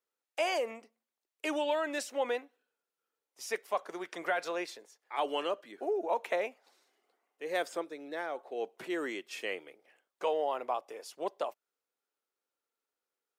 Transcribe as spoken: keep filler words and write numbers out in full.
And it will earn this woman the sick fuck of the week. Congratulations. I'll one-up you. Ooh, okay. They have something now called period shaming. Go on about this. What the f-